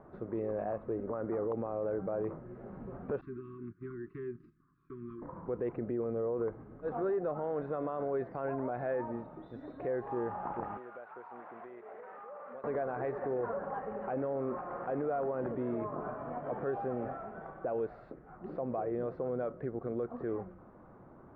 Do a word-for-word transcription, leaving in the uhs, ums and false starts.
So being an athlete, you want to be a role model to everybody, especially the um, younger kids, showing them what they can be when they're older. It's really in the home, just my mom always pounded in my head, just character, just be the best person you can be. Once I got into high school, I know I knew I wanted to be a person that was somebody, you know, someone that people can look to.